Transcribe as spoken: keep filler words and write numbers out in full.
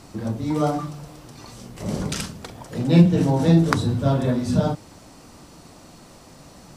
educativa. En este momento se está realizando